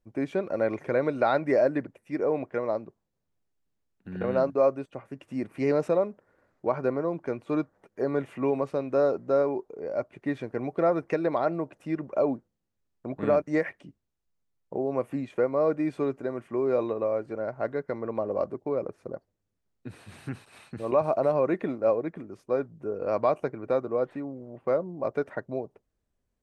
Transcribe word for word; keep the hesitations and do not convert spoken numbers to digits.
presentation. انا الكلام اللي عندي اقل بكتير قوي من الكلام اللي عنده. الكلام اللي امم. عنده قاعد يشرح فيه كتير. في مثلا واحده منهم كان صوره ايميل فلو مثلا، ده ده ابلكيشن كان ممكن اقعد اتكلم عنه كتير قوي، كان ممكن امم. يقعد يحكي. هو ما فيش فاهم، هو دي صوره ايميل فلو، يلا لو عايزين اي حاجه كملوا مع اللي بعدكم، يلا السلام. والله انا هوريك ال... هوريك السلايد، هبعت لك البتاع دلوقتي وفاهم هتضحك موت.